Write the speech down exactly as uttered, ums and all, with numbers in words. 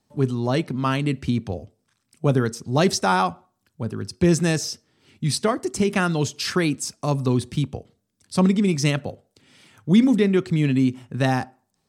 with like-minded people, whether it's lifestyle, whether it's business, you start to take on those traits of those people. So I'm going to give you an example. We moved into a community that